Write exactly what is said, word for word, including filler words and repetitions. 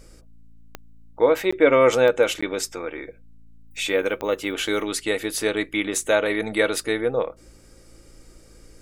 Кофе и пирожные отошли в историю. Щедро платившие русские офицеры пили старое венгерское вино.